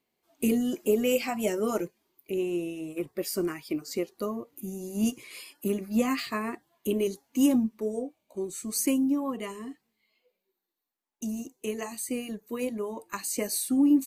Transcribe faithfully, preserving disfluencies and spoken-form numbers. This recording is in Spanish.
Él, él es aviador, eh, el personaje, ¿no es cierto? Y él viaja en el tiempo con su señora y él hace el vuelo hacia su